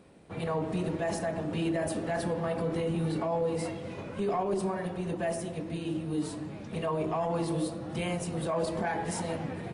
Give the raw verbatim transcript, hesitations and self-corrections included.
you know, be the best I can be. That's what that's what Michael did. He was always he always wanted to be the best he could be. He was, you know, he always was dancing. He was always practicing.